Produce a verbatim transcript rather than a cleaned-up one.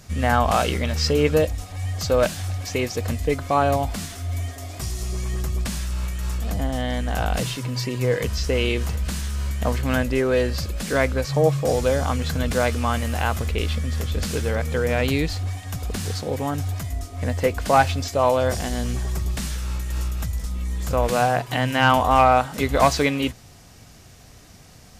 Now uh, you're going to save it, so it saves the config file. And uh, as you can see here, it's saved. Now what I'm going to do is drag this whole folder. I'm just going to drag mine in the applications, which is the directory I use. Click this old one. I'm going to take Flash Installer and install that. And now uh, you're also going to need